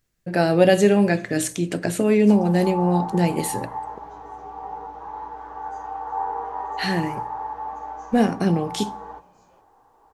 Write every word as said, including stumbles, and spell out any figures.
なんかブラジル音楽が好きとかそういうのも何もないです。はい。まあ、あの、き、